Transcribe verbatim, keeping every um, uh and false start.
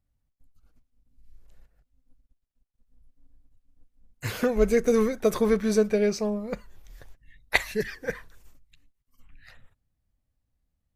On va dire que t'as trouvé, t'as trouvé plus intéressant.